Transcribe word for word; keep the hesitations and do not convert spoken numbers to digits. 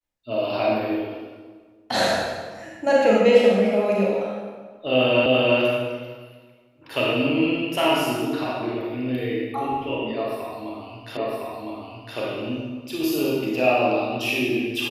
呃，还没有。那准备什么时候有啊？呃，可能暂时不考虑了，因为工作比较繁忙，可繁忙，可能就是比较难去